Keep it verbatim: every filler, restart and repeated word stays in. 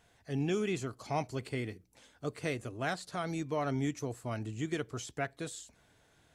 Annuities are complicated. Okay, the last time you bought a mutual fund, did you get a prospectus?